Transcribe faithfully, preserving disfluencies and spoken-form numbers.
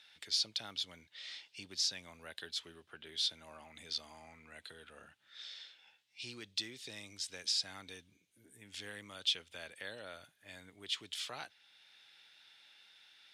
Because sometimes when he would sing on records we were producing or on his own record, or he would do things that sounded very much of that era, and which would frighten.